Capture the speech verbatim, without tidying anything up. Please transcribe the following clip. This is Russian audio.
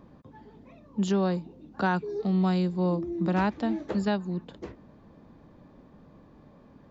джой как у моего брата зовут